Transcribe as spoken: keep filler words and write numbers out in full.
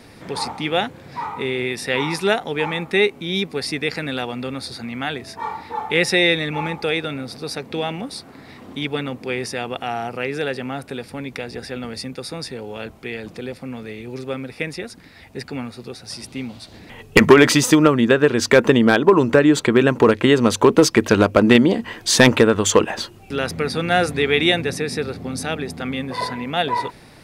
Positiva, eh, se aísla obviamente y pues sí deja en el abandono a sus animales. Es en el momento ahí donde nosotros actuamos y bueno, pues a, a raíz de las llamadas telefónicas, ya sea al nueve once o al, al teléfono de Ursba Emergencias, es como nosotros asistimos. En Puebla existe una unidad de rescate animal, voluntarios que velan por aquellas mascotas que tras la pandemia se han quedado solas. Las personas deberían de hacerse responsables también de sus animales.